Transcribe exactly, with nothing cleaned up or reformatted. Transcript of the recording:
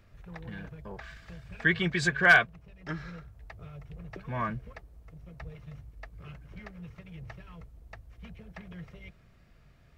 Yeah. Oh, freaking piece of crap. Come on.